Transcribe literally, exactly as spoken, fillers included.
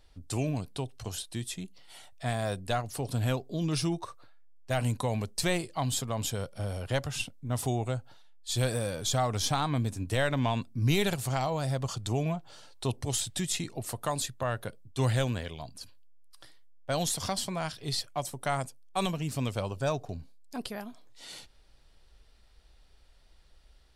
dwongen tot prostitutie. Uh, daarop volgt een heel onderzoek. Daarin komen twee Amsterdamse uh, rappers naar voren. Ze uh, zouden samen met een derde man meerdere vrouwen hebben gedwongen tot prostitutie op vakantieparken door heel Nederland. Bij ons te gast vandaag is advocaat Annemarie van der Velde. Welkom. Dankjewel.